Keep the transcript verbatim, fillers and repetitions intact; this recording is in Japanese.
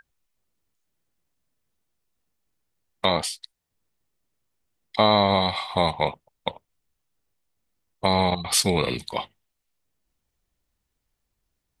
あ、すああ、はあ、はあ、ああ、そうなのか。